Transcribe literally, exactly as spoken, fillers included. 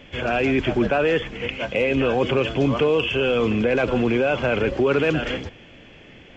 Hay dificultades en otros puntos de la comunidad, recuerden.